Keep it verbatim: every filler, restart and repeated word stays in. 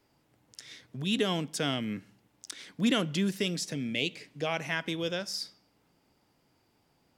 We don't, um, we don't do things to make God happy with us.